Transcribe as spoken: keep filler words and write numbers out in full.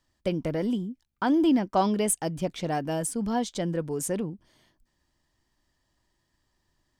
ಎಂಟರಲ್ಲಿ ಅಂದಿನ ಕಾಂಗ್ರೆಸ್ ಅಧ್ಯಕ್ಷರಾದ ಸುಭಾಷ್ ಚಂದ್ರ ಬೋಸರು,